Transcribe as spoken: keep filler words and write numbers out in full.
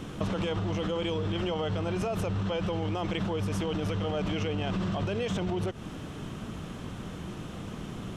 Как я уже говорил, ливневая канализация, поэтому нам приходится сегодня закрывать движение, а в дальнейшем будет закрывать.